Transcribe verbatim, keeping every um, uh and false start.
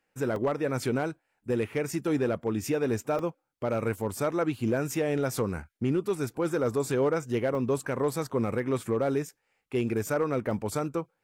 de la Guardia Nacional, del Ejército y de la Policía del Estado para reforzar la vigilancia en la zona. Minutos después de las doce horas llegaron dos carrozas con arreglos florales que ingresaron al camposanto